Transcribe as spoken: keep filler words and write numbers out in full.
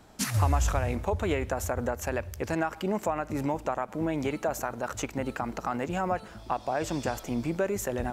Համաշխարհային փոփը երիտասարդացել է։ Եթե նախկինում ֆանատիզմով տառապում էին երիտասարդ աղջիկների կամ տղաների համար, ապա այժմ Ջասթին Բիբերի, Սելենա